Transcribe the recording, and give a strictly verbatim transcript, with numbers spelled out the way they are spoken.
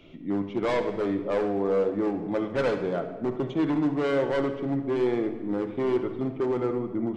یو چراغ دی او یو ملګری دی. یعنې نو که چېرې موږ غواړو چې موږ د ښې راتلونکي ولرو، د موږ